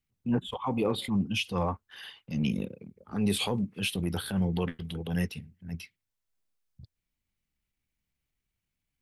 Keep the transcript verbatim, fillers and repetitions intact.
ناس صحابي اصلا قشطه يعني. عندي صحاب قشطه بيدخنوا برضه، وبنات يعني عادي.